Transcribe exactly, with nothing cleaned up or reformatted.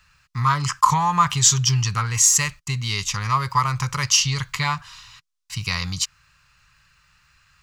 ma il coma che soggiunge dalle sette e dieci alle nove e quarantatré circa, figa, amici.